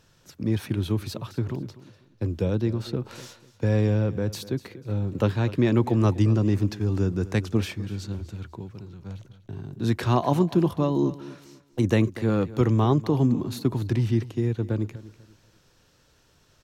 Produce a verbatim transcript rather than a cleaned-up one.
meer filosofische achtergrond en duiding of zo bij, uh, bij het stuk. Uh, dan ga ik mee. En ook om nadien dan eventueel de, de tekstbrochures uh, te verkopen en zo verder. Uh, dus ik ga af en toe nog wel, ik denk uh, per maand toch een, een stuk of drie, vier keer ben ik